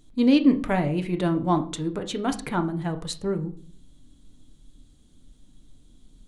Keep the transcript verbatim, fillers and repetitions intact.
You needn't pray if you don't want to, but you must come and help us through.